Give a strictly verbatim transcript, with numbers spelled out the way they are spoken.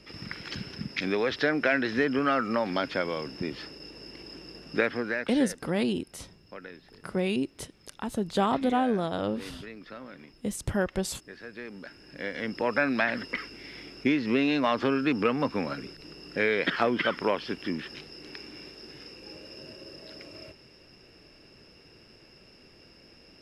In the Western countries, they do not know much about this. Therefore, that's it is great. What I say. Great. That's a job that yeah, I love. So it's purpose. He's such an important man. He's bringing authority Brahma Kumari, a house of prostitution.